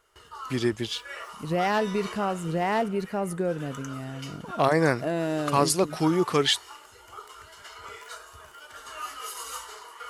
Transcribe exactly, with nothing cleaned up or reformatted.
Birebir. Reel bir kaz, reel bir kaz görmedin yani. Aynen. Ee, Kazla kuğuyu karış...